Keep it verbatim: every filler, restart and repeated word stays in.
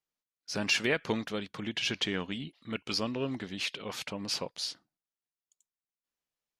Sein Schwerpunkt war die politische Theorie mit besonderem Gewicht auf Thomas Hobbes.